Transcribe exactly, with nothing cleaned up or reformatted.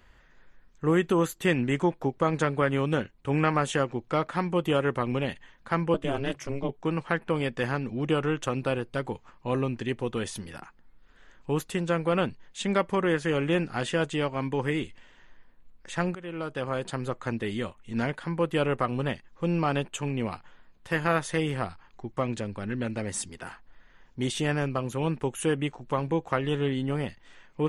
로이드 오스틴 미국 국방장관이 오늘 동남아시아 국가 캄보디아를 방문해 캄보디아 내 중국군 활동에 대한 우려를 전달했다고 언론들이 보도했습니다. 오스틴 장관은 싱가포르에서 열린 아시아 지역 안보 회의 샹그릴라 대화에 참석한 데 이어 이날 캄보디아를 방문해 훈 마넷 총리와 테하 세이하 국방장관을 면담했습니다. 미 씨엔엔 방송은 복수의 미 국방부 관리를 인용해